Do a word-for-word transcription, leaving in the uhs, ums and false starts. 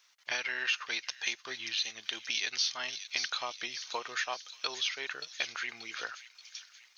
Editors create the paper using Adobe InDesign, InCopy, Photoshop, Illustrator, and Dreamweaver.